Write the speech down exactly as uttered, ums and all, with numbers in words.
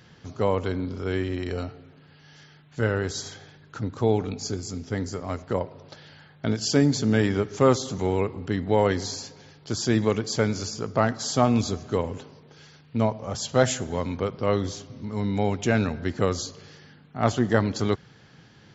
of God in the uh, various concordances and things that I've got. And it seems to me that first of all it would be wise to see what it says us about sons of God. Not a special one, but those more general, because as we come to look